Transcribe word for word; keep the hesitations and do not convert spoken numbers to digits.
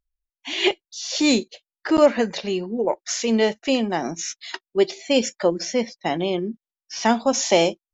He currently works in finance with Cisco Systems in San Jose,